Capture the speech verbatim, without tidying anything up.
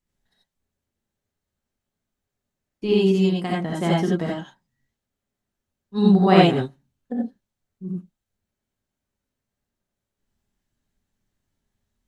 Sí, sí, me encanta, o sea, súper. Bueno,